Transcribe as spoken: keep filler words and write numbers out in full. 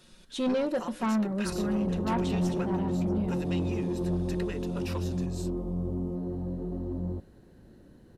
She knew that the farmer was going into Rochester that afternoon. That they're being used to commit atrocities.